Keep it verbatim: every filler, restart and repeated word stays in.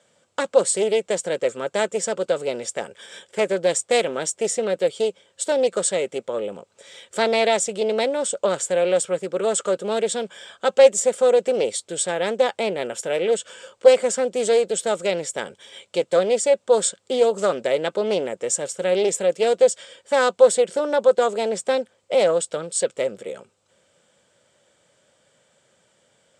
αποσύρει τα στρατεύματά της από το Αφγανιστάν, θέτοντας τέρμα στη συμμετοχή στον εικοσαετή πόλεμο. Φανερά συγκινημένος, ο Αυστραλός Πρωθυπουργός Σκοτ Μόρισον απέτησε φόρο τιμής στους σαράντα ένα Αυστραλούς που έχασαν τη ζωή τους στο Αφγανιστάν και τόνισε πως οι ογδόντα εναπομείνατες Αυστραλοί στρατιώτες θα αποσυρθούν από το Αφγανιστάν έως τον Σεπτέμβριο.